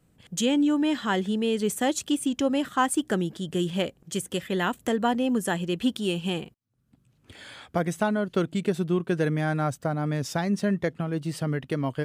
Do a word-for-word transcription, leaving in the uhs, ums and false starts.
J N you में हाल ही में research की सीटों में खासी कमी की गई है, जिसके खिलाफ तलबा ने मुजाहिरे भी किए हैं। पाकिस्तान और तुर्की के सदूर के दरमियान आस्ताना में साइंस एंड टेक्नोलॉजी समिट के मौके